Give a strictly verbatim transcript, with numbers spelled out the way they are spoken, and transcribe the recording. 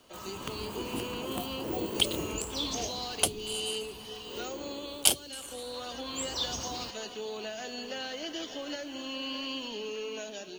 فانطلقوا وهم يتخافتون ألا يدخلنها